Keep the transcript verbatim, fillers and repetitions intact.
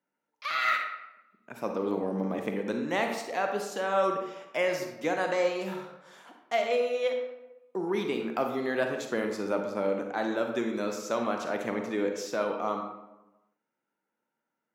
I thought there was a worm on my finger. The next episode is gonna be a reading of your near-death experiences episode. I love doing those so much. I can't wait to do it. So, um...